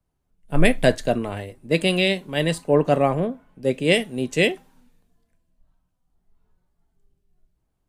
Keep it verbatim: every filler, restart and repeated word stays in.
हमें टच करना है। देखेंगे मैंने स्क्रॉल कर रहा हूँ, देखिए नीचे